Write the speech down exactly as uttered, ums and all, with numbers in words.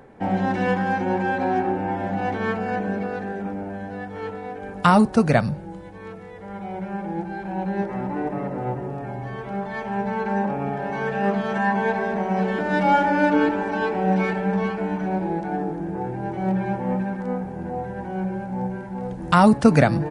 Autogram. Autogram.